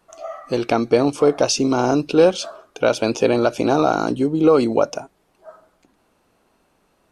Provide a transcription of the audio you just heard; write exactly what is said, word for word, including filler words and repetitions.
El campeón fue Kashima Antlers tras vencer en la final a Júbilo Iwata.